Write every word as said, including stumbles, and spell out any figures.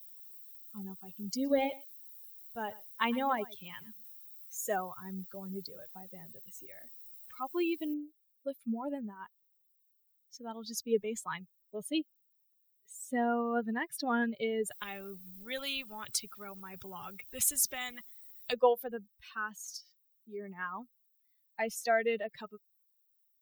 I don't know if I can do it, but I know I can. So I'm going to do it by the end of this year. Probably even lift more than that. So that'll just be a baseline. We'll see. So the next one is I really want to grow my blog. This has been a goal for the past year now. I started a couple